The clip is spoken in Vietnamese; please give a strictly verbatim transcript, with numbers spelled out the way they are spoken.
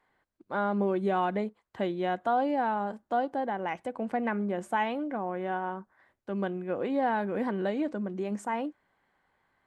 uh, mười giờ đi thì ờ, tới ờ, tới tới Đà Lạt chắc cũng phải năm giờ sáng rồi, ờ, tụi mình gửi ờ, gửi hành lý rồi tụi mình đi ăn sáng.